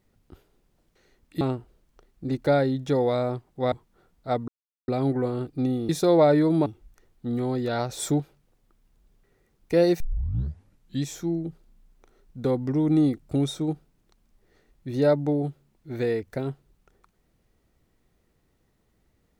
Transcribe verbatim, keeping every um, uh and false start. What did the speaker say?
Lika ijowa wa ablangwa ni iso wayoma nyo yasu ke isu dobru ni kunsu viabo veka